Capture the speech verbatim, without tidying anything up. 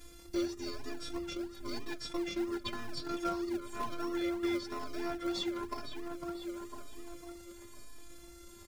If the index function, the index function returns a value from an array based on the address you are passing.